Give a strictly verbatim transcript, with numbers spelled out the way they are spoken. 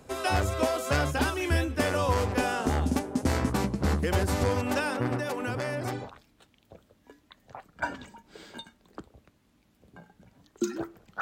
Estas cosas a mi mente loca, que me escondan de una vez.